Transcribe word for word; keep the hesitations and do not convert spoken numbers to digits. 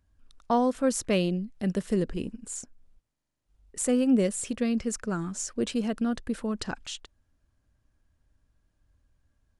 all for Spain and the Philippines. Saying this, he drained his glass, which he had not before touched.